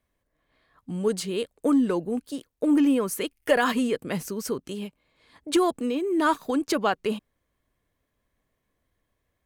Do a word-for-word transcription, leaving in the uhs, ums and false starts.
مجھے ان لوگوں کی انگلیوں سے کراہیت محسوس ہوتی ہے جو اپنے ناخن چباتے ہیں۔